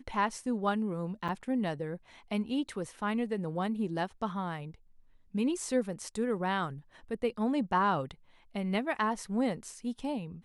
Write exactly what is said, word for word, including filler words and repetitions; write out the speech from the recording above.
passed through one room after another, and each was finer than the one he left behind. Many servants stood around, but they only bowed, and never asked whence he came.